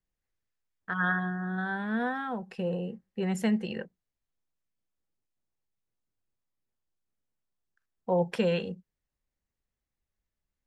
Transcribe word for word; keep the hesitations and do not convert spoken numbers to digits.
Ah, ok, tiene sentido. Ok.